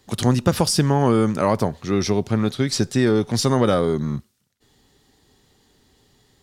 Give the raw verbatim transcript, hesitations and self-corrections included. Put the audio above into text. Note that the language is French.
quand on dit pas forcément... Euh, alors attends, je, je reprenne le truc. C'était euh, concernant, voilà... Euh,